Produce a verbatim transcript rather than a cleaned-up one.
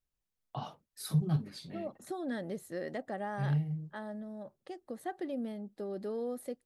あ、そうなんですね。そう、そうなんです。だかへら、え。あの、結構サプリメントをどうせ